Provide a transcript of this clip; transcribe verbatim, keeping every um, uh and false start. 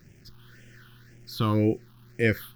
So if